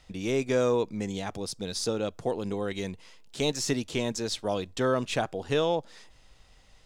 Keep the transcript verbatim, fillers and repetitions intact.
Diego, Minneapolis, Minnesota, Portland, Oregon, Kansas City, Kansas, Raleigh, Durham, Chapel Hill,